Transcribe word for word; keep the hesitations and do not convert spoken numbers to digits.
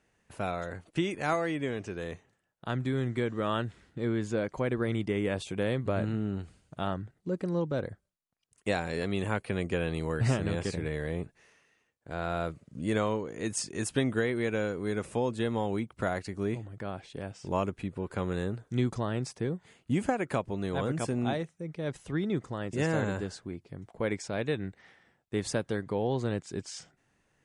Hour. Pete, how are you doing today? I'm doing good, Ron. It was uh, quite a rainy day yesterday, but mm. um, looking a little better. Yeah, I mean, how can it get any worse than no yesterday, kidding. right? Uh, you know, it's it's been great. We had a we had a full gym all week practically. Oh my gosh, yes. A lot of people coming in. New clients too. You've had a couple new I ones. Couple, and I think I have three new clients yeah. that started this week. I'm quite excited, and they've set their goals, and it's it's